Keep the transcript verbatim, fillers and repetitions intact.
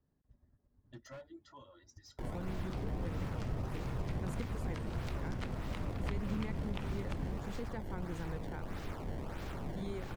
A driving tour is described. Das gibt es halt nicht. Ja? Das werden die merken, die schon schlechte Erfahrungen gesammelt haben. Die